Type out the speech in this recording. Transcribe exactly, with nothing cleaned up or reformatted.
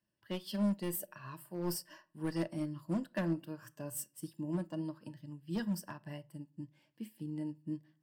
Brechung des A F Os wurde ein Rundgang durch das sich momentan noch in Renovierungsarbeiten befindenden